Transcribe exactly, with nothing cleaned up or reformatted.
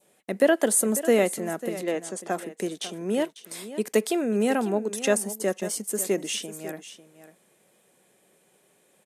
Оператор самостоятельно определяет состав и перечень мер, и к таким мерам могут в частности относиться следующие меры.